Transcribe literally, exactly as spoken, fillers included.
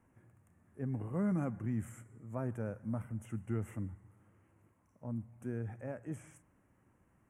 im Römerbrief weitermachen zu dürfen. Und äh, er ist